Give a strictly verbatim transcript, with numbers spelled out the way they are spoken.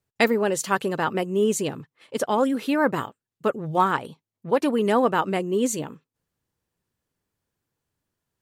Everyone is talking about magnesium. It's all you hear about. But why? What do we know about magnesium?